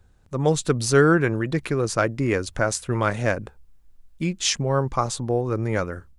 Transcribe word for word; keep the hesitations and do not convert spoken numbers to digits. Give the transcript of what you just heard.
The most absurd and ridiculous ideas passed through my head, each more impossible than the other.